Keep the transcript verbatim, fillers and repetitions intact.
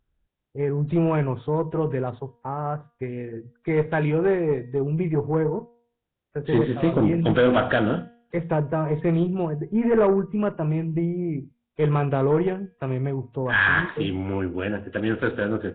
El último de nosotros, de las sofás, que, que salió de, de un videojuego. Sí, sí, sí, con, con Pedro Pascal, ¿no? Está, ese mismo. Y de la última también vi El Mandalorian, también me gustó bastante. Ah, sí, muy buena. Que también estoy esperando que